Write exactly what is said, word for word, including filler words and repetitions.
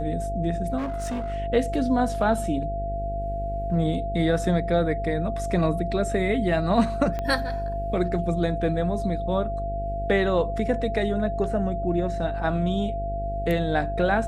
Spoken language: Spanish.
dices, no, pues sí, es que es más fácil. Y, y yo así me quedo de que, no, pues que nos dé clase ella, ¿no? Porque pues la entendemos mejor. Pero fíjate que hay una cosa muy curiosa. A mí en la clase